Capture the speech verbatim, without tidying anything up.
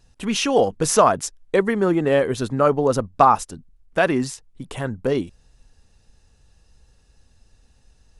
To be sure, besides, every millionaire is as noble as a bastard. That is, he can be.